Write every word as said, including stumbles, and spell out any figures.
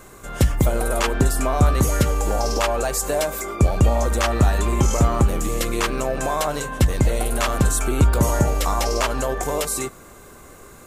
Fell in love with this money. One ball like Steph, one ball down like LeBron. If you ain't getting no money, then there ain't nothing to speak on. I don't want no pussy.